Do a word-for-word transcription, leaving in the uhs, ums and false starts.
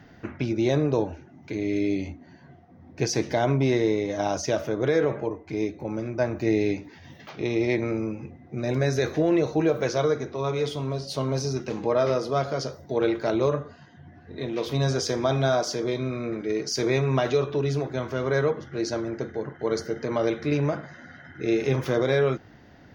pidiendo que, que se cambie hacia febrero, porque comentan que en, en el mes de junio, julio, a pesar de que todavía son, mes, son meses de temporadas bajas por el calor, en los fines de semana se ven eh, se ve mayor turismo que en febrero, pues precisamente por, por este tema del clima. Eh, en febrero